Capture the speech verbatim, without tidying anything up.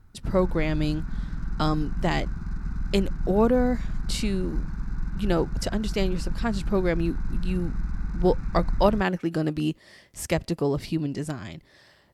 programming um, that in order to, you know, to understand your subconscious program, you, you will are automatically going to be skeptical of human design.